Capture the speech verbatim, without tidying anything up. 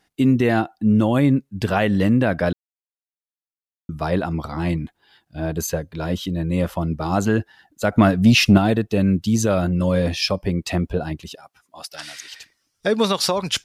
in der neuen Dreiländergalerie Weil am Rhein. Das ist ja gleich in der Nähe von Basel. Sag mal, wie schneidet denn dieser neue Shopping-Tempel eigentlich ab, aus deiner Sicht? Ich muss noch sagen,